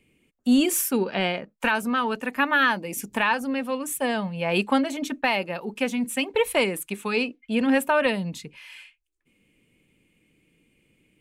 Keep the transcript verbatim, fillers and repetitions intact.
Isso é, traz uma outra camada, isso traz uma evolução. E aí, quando a gente pega o que a gente sempre fez, que foi ir no restaurante...